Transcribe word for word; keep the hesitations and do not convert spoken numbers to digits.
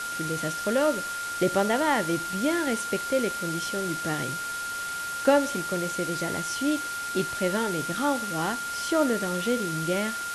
puis les astrologues, les Pandavas avaient bien respecté les conditions du pari. Comme s'ils connaissaient déjà la suite, ils prévinrent les grands rois sur le danger d'une guerre